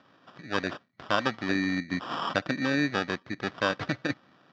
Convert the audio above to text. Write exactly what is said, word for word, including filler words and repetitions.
what is probably the second wave, although people thought